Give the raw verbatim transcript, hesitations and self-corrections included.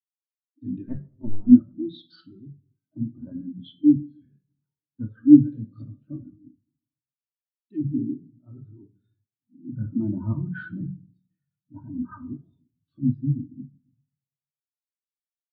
denn direkt vor meiner Brust schlägt ein brennendes Ölfeld, das früher El Parfum hieß. Denke also, dass meine Haut schmeckt nach einem Hauch von Segen.